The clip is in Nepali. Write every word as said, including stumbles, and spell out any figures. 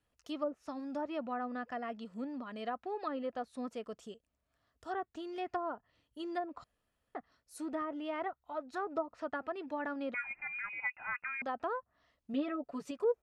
केवल सौन्दर्य बढाउनका लागि हुन् भनेर पो मैले त सोचेको थिएँ। तर तिनले त इन्धन खर्चमा सुधार ल्याएर अझ दक्षता पनि बढाउने रहेछन्। त मेरो खुसीको